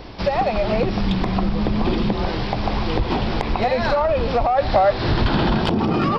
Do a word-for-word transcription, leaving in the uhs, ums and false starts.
Standing at least. Yeah. Getting started is the hard part.